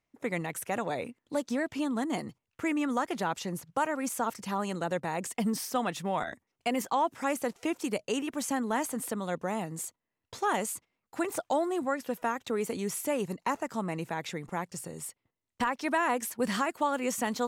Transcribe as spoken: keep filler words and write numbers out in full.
for your next getaway, like European linen, premium luggage options, buttery soft Italian leather bags, and so much more. And is all priced at fifty to eighty percent less than similar brands. Plus, Quince only works with factories that use safe and ethical manufacturing practices. Pack your bags with high-quality essentials